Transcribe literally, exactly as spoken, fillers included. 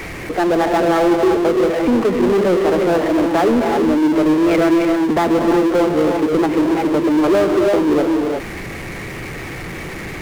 Tocando la carga útil, otros cinco instrumentos desarrollados en el país, donde intervinieron varios grupos de sistemas científico-tecnológicos,